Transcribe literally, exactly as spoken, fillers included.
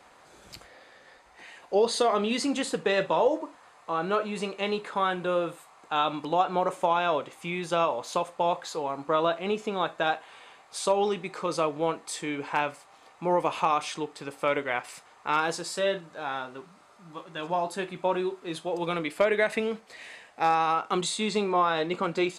Also, I'm using just a bare bulb. I'm not using any kind of um, light modifier or diffuser or softbox or umbrella, anything like that, solely because I want to have more of a harsh look to the photograph. Uh, as I said, uh, the, the wild turkey body is what we're going to be photographing. Uh, I'm just using my Nikon D